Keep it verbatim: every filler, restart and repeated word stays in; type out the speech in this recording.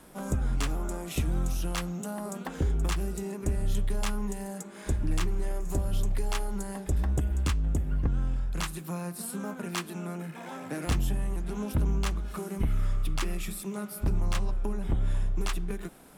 Я угощу Шандон, подойди ближе ко мне. Для меня важен коннект. Раздевается сама, проведи номер. Я раньше не думал, что много курим. Тебе еще семнадцать, ты малала пуля. Но тебе как